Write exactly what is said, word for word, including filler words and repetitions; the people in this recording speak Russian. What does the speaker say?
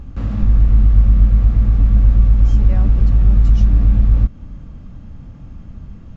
сериал пять минут тишины.